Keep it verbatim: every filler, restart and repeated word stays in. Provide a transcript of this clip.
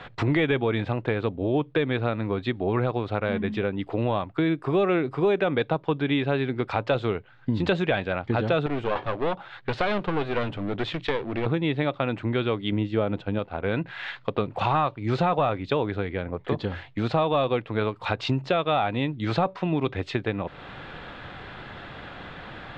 붕괴돼 버린 상태에서 뭐 때문에 사는 거지, 뭘 하고 살아야 되지라는 음. 이 공허함. 그 그거를 그거에 대한 메타포들이 사실은 그 가짜 술, 음. 진짜 술이 아니잖아. 그죠? 가짜 술을 조합하고 그 사이언톨로지라는 종교도 실제 우리가 흔히 생각하는 종교적 이미지와는 전혀 다른 어떤 과학, 유사과학이죠. 거기서 얘기하는 것도 그죠. 유사과학을 통해서 과 진짜가 아닌 유사품으로 대체되는.